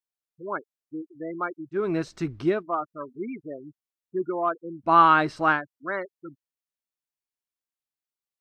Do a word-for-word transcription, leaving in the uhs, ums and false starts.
point. They might be doing this to give us a reason to go out and buy slash rent the